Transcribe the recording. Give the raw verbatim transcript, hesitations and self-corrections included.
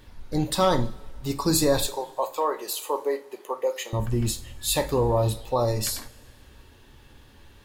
In time, the ecclesiastical authorities forbade the production of these secularized plays.